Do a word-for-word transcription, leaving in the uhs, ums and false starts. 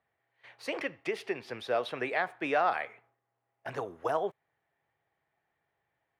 seem to distance themselves from the F B I and the well